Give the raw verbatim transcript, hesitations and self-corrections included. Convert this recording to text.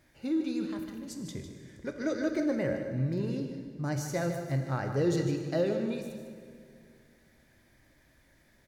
Who do you have to listen to? Look, look, look in the mirror. Me, myself, and I. Those are the only th-